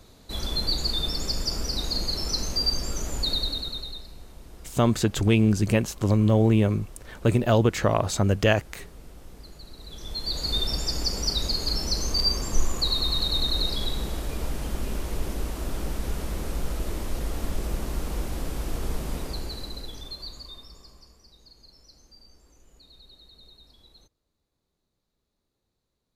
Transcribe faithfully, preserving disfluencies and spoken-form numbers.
Thumps its wings against the linoleum like an albatross on the deck.